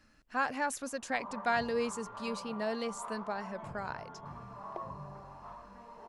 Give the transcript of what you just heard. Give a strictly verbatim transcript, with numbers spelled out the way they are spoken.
Harthouse was attracted by Louise's beauty no less than by her pride.